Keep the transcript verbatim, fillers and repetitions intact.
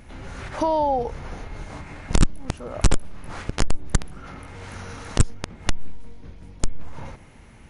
who